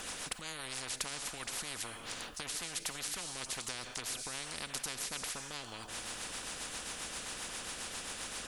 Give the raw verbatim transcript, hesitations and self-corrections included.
But Mary has typhoid fever. There seems to be so much of that this spring, and they sent for Mama.